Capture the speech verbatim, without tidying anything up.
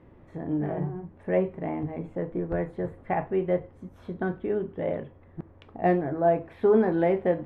Een uh, freight train. He said he was just happy that it's not you there. And like sooner or later